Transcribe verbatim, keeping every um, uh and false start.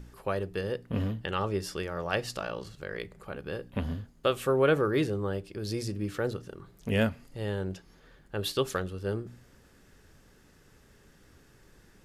quite a bit, mm-hmm. and obviously our lifestyles vary quite a bit. Mm-hmm. But for whatever reason, like, it was easy to be friends with him. Yeah. And I'm still friends with him.